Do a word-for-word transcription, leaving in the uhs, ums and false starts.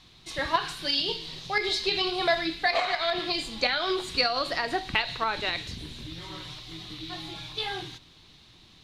Mister Huxley, we're just giving him a refresher on his down skills as a pet project.